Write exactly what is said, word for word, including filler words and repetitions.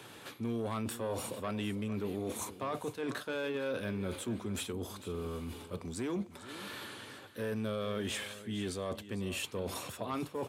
No einfach wann die Minde och Parkhotel kräie en zukünftig auch das Museum. Und äh, ich, wie gesagt, bin ich doch verantwortlich.